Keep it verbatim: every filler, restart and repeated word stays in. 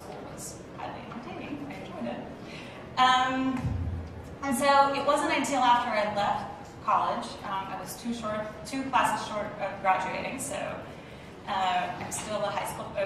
It was highly entertaining. I enjoyed it. Um, and so it wasn't until after I left college, um, I was two short, two classes short of graduating, so uh, I'm still a high school